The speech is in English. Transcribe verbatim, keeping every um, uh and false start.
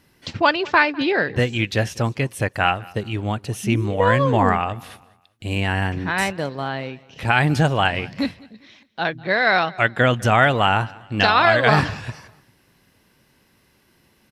twenty-five years. That you just don't get sick of, that you want to see more no. and more of. And kind of like. Kind of like. Our girl. Our girl Darla. No, Darla. Our,